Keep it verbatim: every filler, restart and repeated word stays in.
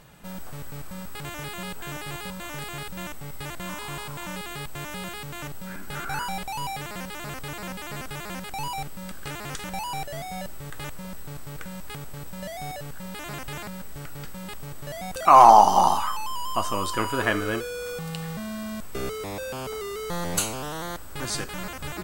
Oh, I thought I was going for the Hemi then. That's it.